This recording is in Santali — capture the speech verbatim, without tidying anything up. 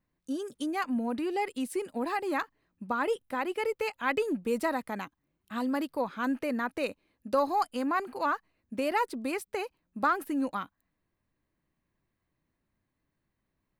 ᱤᱧ ᱤᱧᱟᱹᱜ ᱢᱚᱰᱤᱭᱩᱞᱟᱨ ᱤᱥᱤᱱ ᱚᱲᱟᱜ ᱨᱮᱭᱟᱜ ᱵᱟᱹᱲᱤᱡ ᱠᱟᱹᱨᱤᱜᱚᱨᱤᱛᱮ ᱟᱹᱰᱤᱧ ᱵᱮᱡᱟᱨ ᱟᱠᱟᱱᱟ ᱾ ᱟᱞᱢᱟᱨᱤ ᱠᱚ ᱦᱟᱱᱛᱮ ᱱᱟᱛᱮ ᱫᱚᱦᱚ ᱮᱢᱟᱱ ᱠᱚᱣᱟᱜ ᱫᱮᱨᱟᱡᱽ ᱵᱮᱥᱛᱮ ᱵᱟᱝ ᱥᱤᱧᱚᱜᱼᱟ ᱾